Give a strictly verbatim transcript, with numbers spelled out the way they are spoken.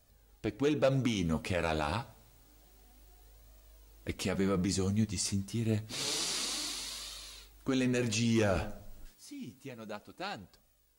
per quel bambino che era là e che aveva bisogno di sentire quell'energia. Sì, ti hanno dato tanto.